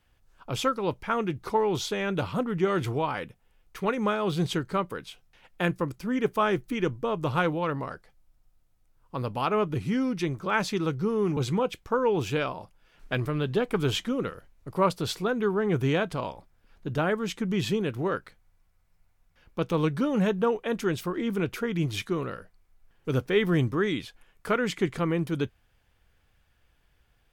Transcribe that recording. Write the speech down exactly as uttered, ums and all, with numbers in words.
A circle of pounded coral sand a hundred yards wide, twenty miles in circumference, and from three to five feet above the high water mark. On the bottom of the huge and glassy lagoon was much pearl shell, and from the deck of the schooner, across the slender ring of the atoll, the divers could be seen at work. But the lagoon had no entrance for even a trading schooner. With a favoring breeze, cutters could come in through the